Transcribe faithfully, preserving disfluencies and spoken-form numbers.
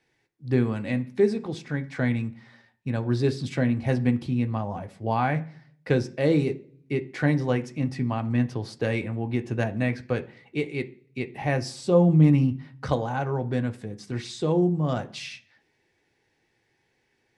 doing. And physical strength training, you know, resistance training has been key in my life. Why? Because A, it, it translates into my mental state, and we'll get to that next, but it, it, it has so many collateral benefits. There's so much